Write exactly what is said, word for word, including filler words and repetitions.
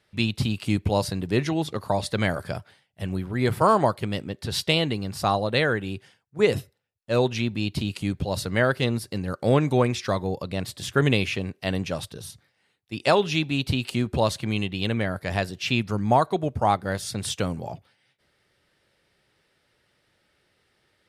B T Q plus individuals across America, and we reaffirm our commitment to standing in solidarity with L G B T Q plus Americans in their ongoing struggle against discrimination and injustice. The L G B T Q plus community in America has achieved remarkable progress since Stonewall.